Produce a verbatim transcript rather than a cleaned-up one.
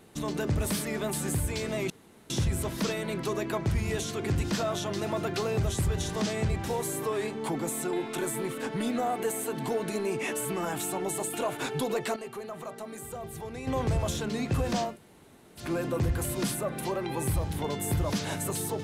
Depresivan si sine i šizofrenik, dodaj kapiješ što ga ti kažem, nema da gledaš sve što meni postoji. Koga se utrezniv, mi na deset godini, znajev samo za straf, dodaj ka nekoj na vrata mi zadzvoni, no nemaše nikoj nad gleda deka su zatvoren vo zatvor od straf za sob.